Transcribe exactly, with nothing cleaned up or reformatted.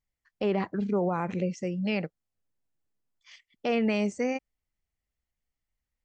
era robarle ese dinero. En ese